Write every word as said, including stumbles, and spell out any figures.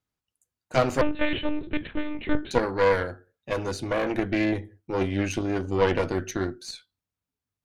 Confrontations between troops are rare, and this Mangabe will usually avoid other troops.